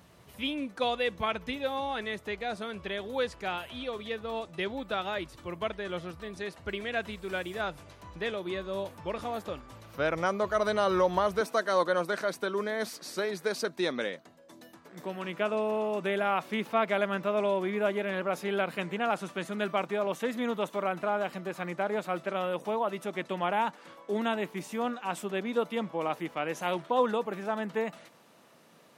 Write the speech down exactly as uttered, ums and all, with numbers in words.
cinco de partido, en este caso entre Huesca y Oviedo. Debuta Gaich por parte de los ostenses, primera titularidad del Oviedo. Borja Bastón. Fernando Cardenal, lo más destacado que nos deja este lunes seis de septiembre. Un comunicado de la FIFA que ha lamentado lo vivido ayer en el Brasil-Argentina, la suspensión del partido a los seis minutos por la entrada de agentes sanitarios al terreno de juego. Ha dicho que tomará una decisión a su debido tiempo la FIFA. De Sao Paulo, precisamente,